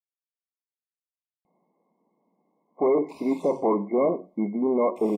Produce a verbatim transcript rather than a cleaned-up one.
Fue escrita por John y Dino